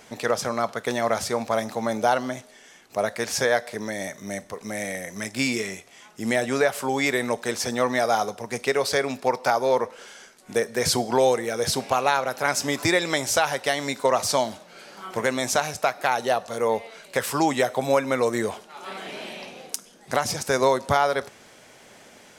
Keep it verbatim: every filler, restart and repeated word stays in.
quiero hacer una pequeña oración para encomendarme, para que Él sea que me, me, me, me guíe y me ayude a fluir en lo que el Señor me ha dado, porque quiero ser un portador de, de su gloria, de su palabra, transmitir el mensaje que hay en mi corazón, porque el mensaje está acá ya, pero que fluya como Él me lo dio. Gracias te doy, Padre.